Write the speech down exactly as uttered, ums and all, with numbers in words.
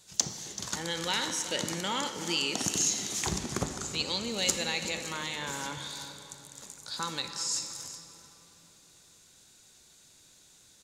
And then last but not least, the only way that I get my uh, comics